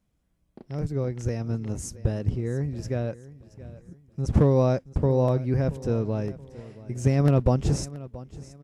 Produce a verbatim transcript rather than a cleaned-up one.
I have to go examine this bed here. You just got this prologue. Prologue. You have to like examine a bunch of